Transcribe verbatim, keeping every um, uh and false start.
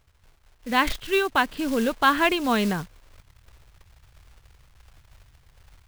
রাষ্ট্রীয় পাখি হল পাহাড়ি ময়না।